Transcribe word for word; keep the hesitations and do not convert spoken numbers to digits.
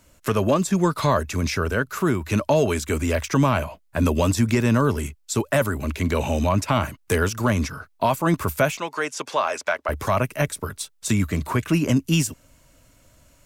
For the ones who work hard to ensure their crew can always go the extra mile, and the ones who get in early so everyone can go home on time, there's Grainger, offering professional-grade supplies backed by product experts so you can quickly and easily...